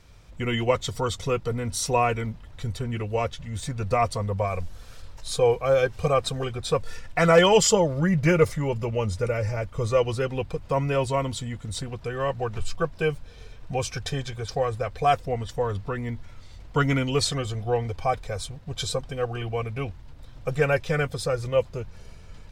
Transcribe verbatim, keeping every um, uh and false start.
you know, you watch the first clip and then slide and continue to watch it. You see the dots on the bottom. So I, I put out some really good stuff. And I also redid a few of the ones that I had because I was able to put thumbnails on them so you can see what they are, more descriptive, more strategic as far as that platform, as far as bringing bringing in listeners and growing the podcast, which is something I really want to do. Again, I can't emphasize enough the